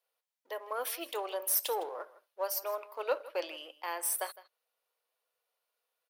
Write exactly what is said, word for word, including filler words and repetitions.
The Murphy Dolan store was known colloquially as the